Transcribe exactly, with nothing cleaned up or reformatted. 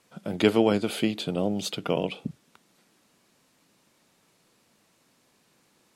And give away the feet in alms to God?